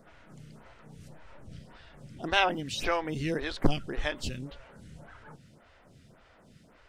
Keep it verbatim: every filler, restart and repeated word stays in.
I'm having him show me here his comprehension.